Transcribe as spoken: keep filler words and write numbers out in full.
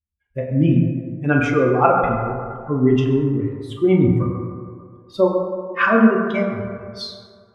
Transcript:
that me, and I'm sure a lot of people, originally ran screaming from. So how did it get like this?